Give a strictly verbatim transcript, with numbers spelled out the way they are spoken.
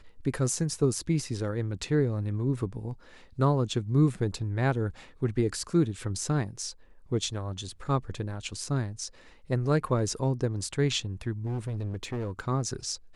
because since those species are immaterial and immovable, knowledge of movement in matter would be excluded from science, which knowledge is proper to natural science, and likewise all demonstration through moving and material causes.